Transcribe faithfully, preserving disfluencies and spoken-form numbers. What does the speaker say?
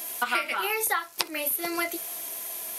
Uh-huh. Here's Doctor Mason with